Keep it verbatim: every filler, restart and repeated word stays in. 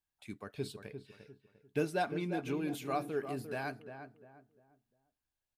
to participate. Does that mean that Julian Strawther is that